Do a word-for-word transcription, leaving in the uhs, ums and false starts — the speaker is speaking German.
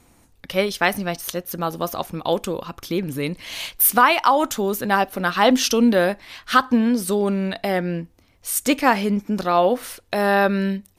Okay, ich weiß nicht, wann ich das letzte Mal sowas auf einem Auto habe kleben sehen. Zwei Autos innerhalb von einer halben Stunde hatten so einen ähm, Sticker hinten drauf, ähm,